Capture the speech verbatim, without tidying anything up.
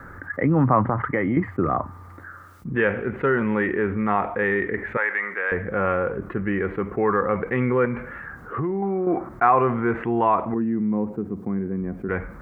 England fans have to get used to that. Yeah, it certainly is not a exciting day uh, to be a supporter of England. Who out of this lot were you most disappointed in yesterday?